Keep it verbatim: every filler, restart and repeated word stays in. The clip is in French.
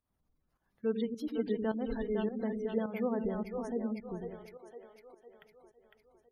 L'objectif est de permettre à des jeunes d'accéder un jour à des responsabilités.